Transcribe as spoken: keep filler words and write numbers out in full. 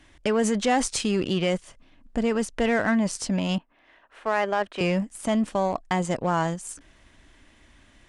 It was a jest to you, Edith, but it was bitter earnest to me, for I loved you, sinful as it was.